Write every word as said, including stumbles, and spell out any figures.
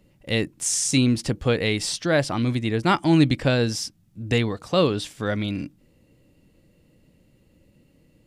it seems to put a stress on movie theaters, not only because they were closed for, I mean,